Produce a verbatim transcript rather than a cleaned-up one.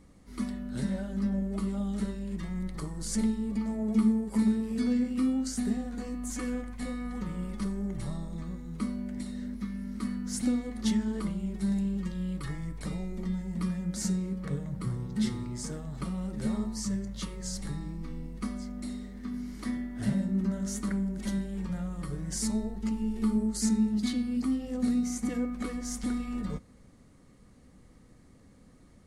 Глянув я рибонько срібною хвилею, стелиться в полі туман. Стопчані ніби променем сипами, чи загадався, чи спить. Ген на струнки, на високій усичині листя пестливо.